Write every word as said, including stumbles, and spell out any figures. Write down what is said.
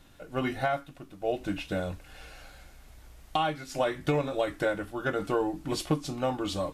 really have to put the voltage down. I just like doing it like that. If we're going to throw, let's put some numbers up.